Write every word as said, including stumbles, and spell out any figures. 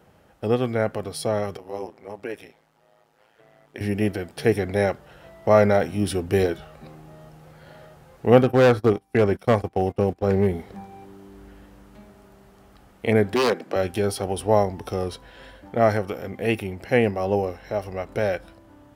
A little nap on the side of the road, no biggie. If you need to take a nap, why not use your bed? Where the grass looked fairly comfortable, don't blame me. And it did, but I guess I was wrong because now I have an aching pain in my lower half of my back.